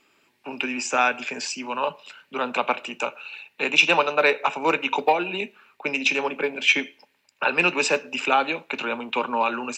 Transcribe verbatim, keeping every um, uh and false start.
punto di vista difensivo, no? Durante la partita. Eh, decidiamo di andare a favore di Cobolli, quindi decidiamo di prenderci almeno due set di Flavio, che troviamo intorno all'uno